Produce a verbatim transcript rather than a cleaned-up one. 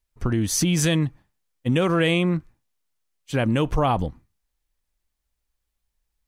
Purdue's season, and Notre Dame should have no problem